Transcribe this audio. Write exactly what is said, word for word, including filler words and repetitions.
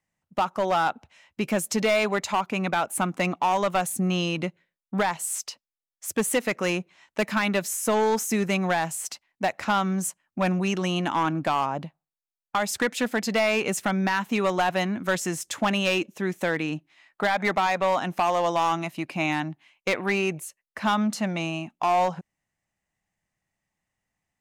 Buckle up, because today we're talking about something all of us need: rest. Specifically, the kind of soul-soothing rest that comes when we lean on God. Our scripture for today is from Matthew eleven, verses twenty-eight through thirty. Grab your Bible and follow along if you can. It reads, "Come to me, all who